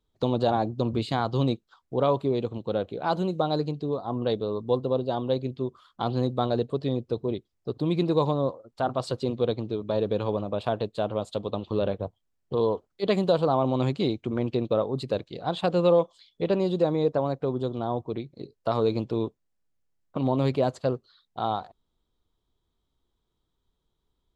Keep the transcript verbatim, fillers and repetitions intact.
তোমরা যারা একদম বেশি আধুনিক, ওরাও কেউ এরকম করে আর কি। আধুনিক বাঙালি কিন্তু আমরাই বল- বলতে পারো যে আমরাই কিন্তু আধুনিক বাঙালির প্রতিনিধিত্ব করি। তো তুমি কিন্তু কখনো চার পাঁচটা চেন পরে কিন্তু বাইরে বের হবে না, বা শার্টের চার পাঁচটা বোতাম খোলা রাখা। তো এটা কিন্তু আসলে আমার মনে হয় কি একটু মেনটেন করা উচিত আর কি। আর সাথে ধরো এটা নিয়ে যদি আমি তেমন একটা অভিযোগ নাও করি, এ, তাহলে কিন্তু আমার মনে হয় কি আজকাল